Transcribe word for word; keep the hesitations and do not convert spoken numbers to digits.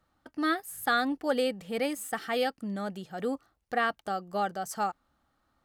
भारतमा, साङ्पोले धेरै सहायक नदीहरू प्राप्त गर्दछ।